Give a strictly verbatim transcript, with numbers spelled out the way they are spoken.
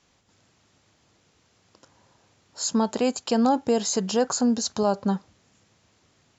смотреть кино перси джексон бесплатно